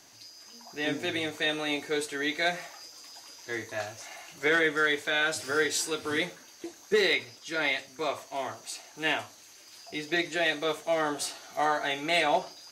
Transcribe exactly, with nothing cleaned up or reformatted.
The amphibian family in Costa Rica. Very fast. Very, very fast, very slippery. Big, giant, buff arms. Now, these big, giant, buff arms are a male.